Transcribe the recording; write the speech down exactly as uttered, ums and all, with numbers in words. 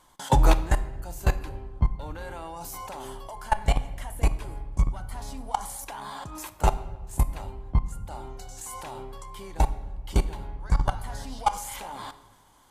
お金稼ぐ俺らはスター、お金稼ぐ私はスター、スタースタースタースターキラキラ私はスター。